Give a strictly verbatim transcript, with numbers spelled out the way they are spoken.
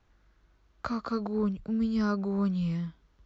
как огонь у меня агония